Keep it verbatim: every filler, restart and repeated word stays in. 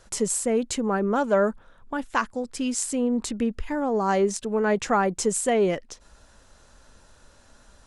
to say to my mother, my faculties seemed to be paralyzed when I tried to say it.